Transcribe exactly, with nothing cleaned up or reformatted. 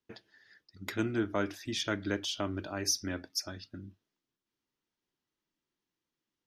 den Grindelwald-Fiescher Gletscher mit Eismeer bezeichnen.